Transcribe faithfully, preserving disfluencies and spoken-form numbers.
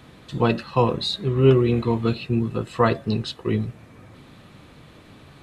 The white horse, rearing over him with a frightening scream.